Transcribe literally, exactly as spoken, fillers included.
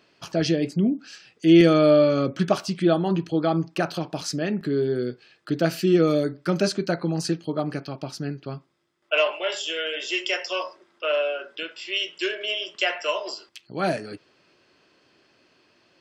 partager avec nous, et euh, plus particulièrement du programme quatre heures par semaine que, que tu as fait. Euh, quand est-ce que tu as commencé le programme quatre heures par semaine, toi? Alors moi, j'ai quatre heures euh, depuis deux mille quatorze. Ouais.